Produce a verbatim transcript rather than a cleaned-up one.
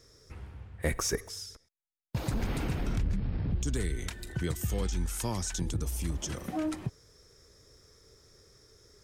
X six. Today, we are forging fast into the future.